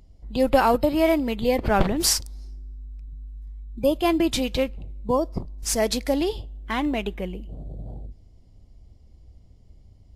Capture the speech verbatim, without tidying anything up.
due to outer ear and middle ear problems, they can be treated both surgically and medically.